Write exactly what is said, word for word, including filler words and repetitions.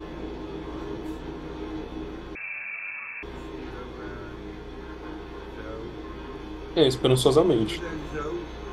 É, esperançosamente.